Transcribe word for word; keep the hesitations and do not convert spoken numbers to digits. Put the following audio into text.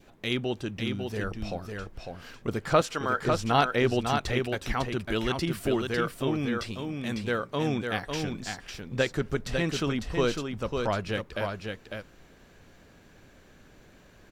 able to do, able their, to do part. their part. Where the customer, the customer is not able is not to take accountability, take accountability for their, for own, their team own and their own, and their actions, own actions that could potentially, that could potentially put, put the project, the project at, at